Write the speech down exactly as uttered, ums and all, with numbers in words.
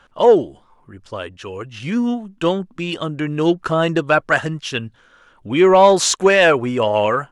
"Oh," replied George, "you don't be under no kind of apprehension. We're all square, we are."